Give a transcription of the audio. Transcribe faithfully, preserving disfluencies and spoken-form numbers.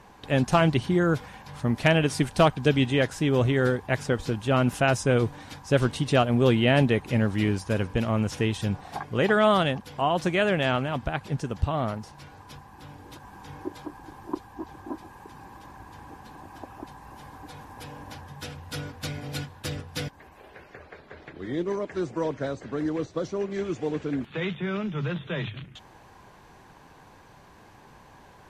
And time to hear from candidates who've talked to W G X C. We'll hear excerpts of John Faso, Zephyr Teachout, and Will Yandick interviews that have been on the station later on. And all together now, now back into the pond. We interrupt this broadcast to bring you a special news bulletin. Stay tuned to this station.